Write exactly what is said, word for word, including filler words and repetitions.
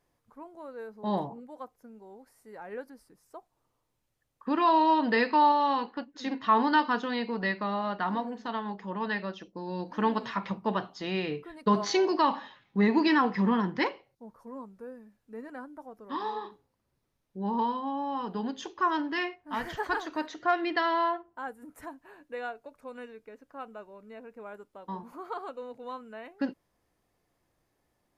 그런 거에 대해서 어. 정보 같은 거 혹시 알려줄 수 있어? 그럼 내가 그 응, 지금 다문화 가정이고 내가 응, 남아공 응, 사람하고 결혼해가지고 응, 그런 거 다 응. 겪어봤지. 너 그니까, 친구가 외국인하고 결혼한대? 어, 결혼 안 돼. 내년에 한다고 하더라고. 와, 너무 축하한데? 아, 축하, 축하, 축하합니다. 아, 진짜? 내가 꼭 전해줄게. 축하한다고. 언니가 그렇게 말해줬다고. 어. 너무 고맙네. 그,